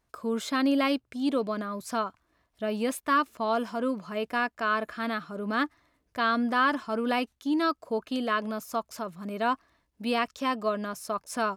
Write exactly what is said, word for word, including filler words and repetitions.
खुर्सानीलाई पिरो बनाउँछ र यस्ता फलहरू भएका कारखानाहरूमा कामदारहरूलाई किन खोकी लाग्न सक्छ भनेर व्याख्या गर्न सक्छ।